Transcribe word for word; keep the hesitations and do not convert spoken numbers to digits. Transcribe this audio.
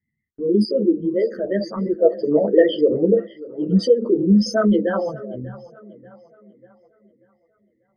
Le ruisseau de Vivet traverse un département, la Gironde, et une seule commune, Saint-Médard-en-Yvelines.